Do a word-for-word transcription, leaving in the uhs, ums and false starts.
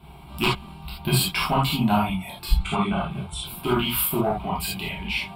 This is twenty-nine hits. twenty-nine hits. thirty-four points of damage.